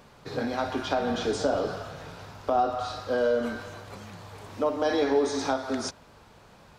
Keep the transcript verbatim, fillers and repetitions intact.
And you have to challenge yourself, but um, not many horses have been